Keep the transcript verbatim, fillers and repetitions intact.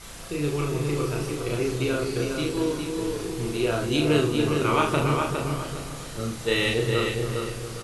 Estoy de acuerdo contigo, así que hay un día festivo, un día libre, un día que trabaja, trabaja, trabaja. Entonces,